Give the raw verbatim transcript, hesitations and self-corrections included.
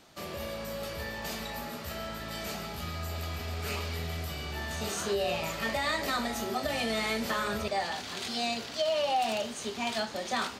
谢谢。好的，那我们请工作人员帮这个旁边耶一起拍个合照。